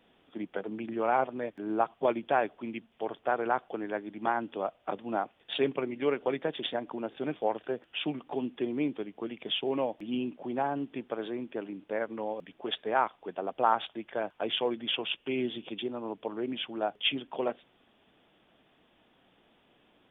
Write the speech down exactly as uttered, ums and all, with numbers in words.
quindi per migliorarne la qualità e quindi portare l'acqua nell'agrimanto ad una sempre migliore qualità, ci sia anche un'azione forte sul contenimento di quelli che sono gli inquinanti presenti all'interno di queste acque, dalla plastica ai solidi sospesi che generano problemi sulla circolazione